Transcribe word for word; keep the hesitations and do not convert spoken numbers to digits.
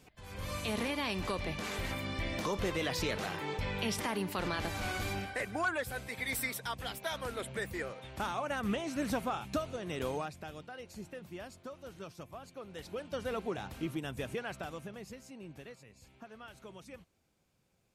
Herrera en COPE. COPE de la Sierra. Estar informado. En Muebles Anticrisis aplastamos los precios. Ahora mes del sofá. Todo enero o hasta agotar existencias, todos los sofás con descuentos de locura. Y financiación hasta doce meses sin intereses. Además, como siempre...